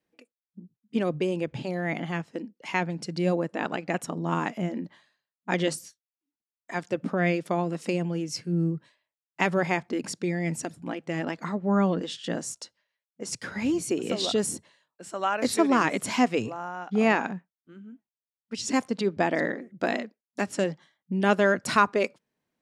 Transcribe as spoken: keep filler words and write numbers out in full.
you know, being a parent and having having to deal with that, like that's a lot. And I just have to pray for all the families who ever have to experience something like that. Like our world is just, it's crazy. It's, it's just, it's a lot of It's shootings. a lot. It's heavy. Lot yeah. Mm-hmm. We just have to do better. But that's a, another topic